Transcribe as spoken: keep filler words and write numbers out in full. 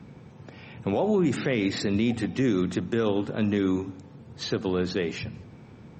And what will we face and need to do to build a new civilization?